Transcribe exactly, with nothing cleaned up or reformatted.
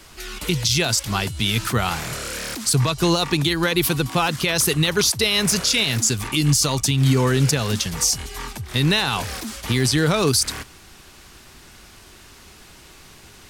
It just might be a crime. So buckle up and get ready for the podcast that never stands a chance of insulting your intelligence. And now, here's your host.